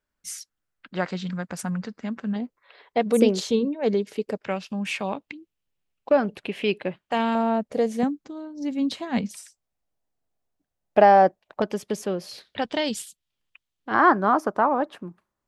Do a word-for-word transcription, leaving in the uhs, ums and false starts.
S já que a gente não vai passar muito tempo, né. É Sim. bonitinho, ele fica próximo a um shopping. Quanto que fica? Tá trezentos e vinte reais. Pra quantas pessoas? Pra três. Ah, nossa, tá ótimo.